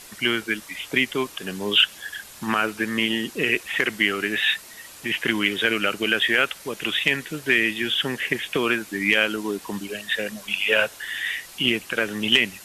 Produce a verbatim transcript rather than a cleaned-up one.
núcleos del distrito, tenemos más de mil eh, servidores distribuidos a lo largo de la ciudad. cuatrocientos de ellos son gestores de diálogo, de convivencia, de movilidad y de Transmilenio.